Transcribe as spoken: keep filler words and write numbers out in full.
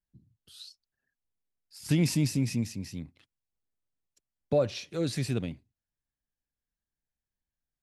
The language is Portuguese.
Sim, sim, sim, sim, sim, sim. Pode, eu esqueci também.